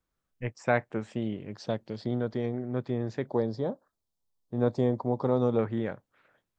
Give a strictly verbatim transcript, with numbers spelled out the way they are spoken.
Exacto, sí, exacto, sí, no tienen, no tienen secuencia y no tienen como cronología.